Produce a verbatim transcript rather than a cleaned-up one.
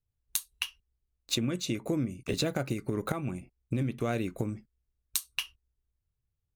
Kimwe ky'ikumi eky'akakiikuru kamwe n'emitwaro ikumi.